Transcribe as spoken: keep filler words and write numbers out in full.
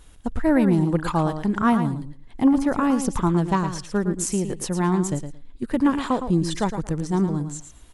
A prairie man would call it an island, and with your eyes upon the vast verdant sea that surrounds it, you could not help being struck with the resemblance.